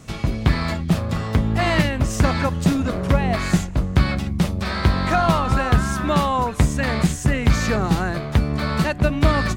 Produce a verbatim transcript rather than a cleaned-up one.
and suck up to the press, cause a small sensation that the mugs